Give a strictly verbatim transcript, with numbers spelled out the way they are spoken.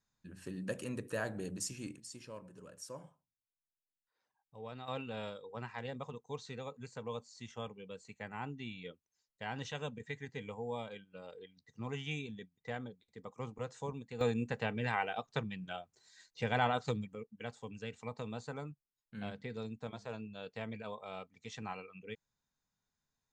في الباك اند بتاعك بسي سي شارب دلوقتي، صح؟ هو انا اه وانا حاليا باخد الكورس لغة لسه بلغه السي شارب، بس كان عندي كان عندي شغف بفكره اللي هو ال- التكنولوجي اللي بتعمل بتبقى كروس بلاتفورم، تقدر ان انت تعملها على اكتر من شغال على اكتر من بلاتفورم زي الفلاتر مثلا. آه، امم. تقدر انت مثلا تعمل ابلكيشن على الاندرويد